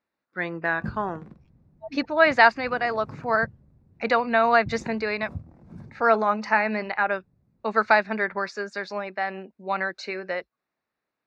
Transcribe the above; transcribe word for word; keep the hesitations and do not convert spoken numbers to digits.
bring back home? People always ask me what I look for. I don't know. I've just been doing it for a long time, and out of over five hundred horses, there's only been one or two that